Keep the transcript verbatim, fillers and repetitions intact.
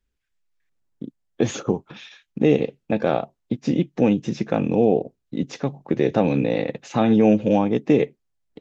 え、そう。で、なんか、一、一本いちじかんのをいちカ国で多分ね、さん、よんほん上げて、